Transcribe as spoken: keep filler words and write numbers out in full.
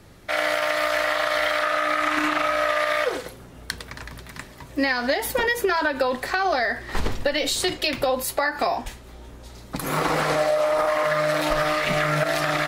Now this one is not a gold color, but it should give gold sparkle.